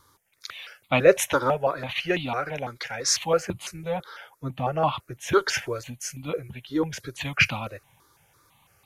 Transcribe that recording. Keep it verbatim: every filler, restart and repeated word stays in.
Bei letzterer war er vier Jahre lang Kreisvorsitzender und danach Bezirksvorsitzender im Regierungsbezirk Stade.